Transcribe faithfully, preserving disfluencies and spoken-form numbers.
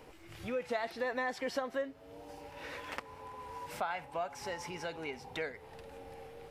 You attached to that mask or something? Five bucks says he's ugly as dirt.